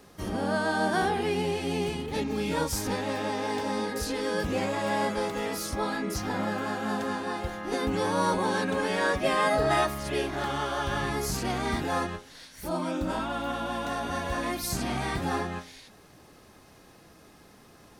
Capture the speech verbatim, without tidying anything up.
Hurry, and we'll stand together this one time. Then no one will get left behind. Stand up for life. Stand up.